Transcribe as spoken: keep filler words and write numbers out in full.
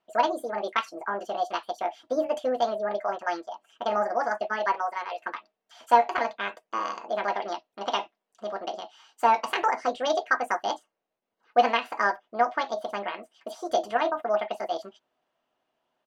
So whenever you see one of these questions on determination of x H, so these are the two things you want to be calling to mind here. Okay, the moles of the water loss divided by the moles of an anhydrous compound. So let's have a look at uh, the example I've got in here. I'm going to pick out the important bit here. So a sample of hydrated copper sulfate with a mass of zero point eight six nine grams was heated to drive off the water crystallization.